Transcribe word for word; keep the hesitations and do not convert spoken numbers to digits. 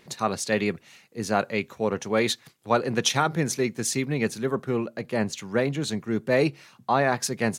Tallaght Stadium is at a quarter to eight. While in the Champions League this evening, it's Liverpool against Rangers in Group A, Ajax against